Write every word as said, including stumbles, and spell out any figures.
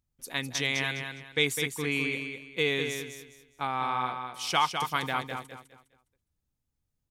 and Jan basically is uh, shocked to find out that